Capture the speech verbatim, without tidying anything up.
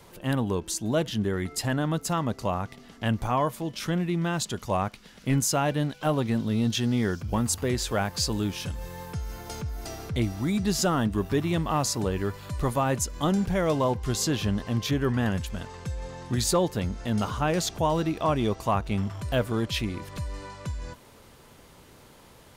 Antelope's legendary ten M atomic clock and powerful Trinity Master Clock inside an elegantly engineered one-space rack solution. A redesigned rubidium oscillator provides unparalleled precision and jitter management, resulting in the highest quality audio clocking ever achieved.